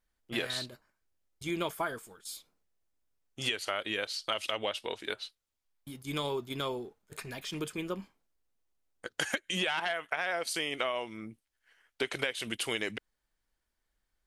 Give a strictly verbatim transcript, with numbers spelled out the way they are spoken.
Yes. And do you know Fire Force? Yes, I yes I've I watched both. Yes. Do you know Do you know the connection between them? Yeah, I have I have seen um the connection between it.